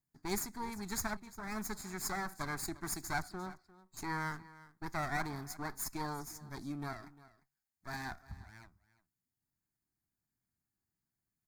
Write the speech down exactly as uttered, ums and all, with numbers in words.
Basically, we just have people on such as yourself that are super successful share with our audience what skills that you know that